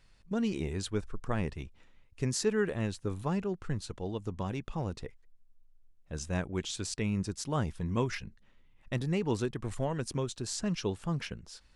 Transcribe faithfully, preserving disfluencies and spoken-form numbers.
Money is, with propriety, considered as the vital principle of the body politic, as that which sustains its life in motion, and enables it to perform its most essential functions.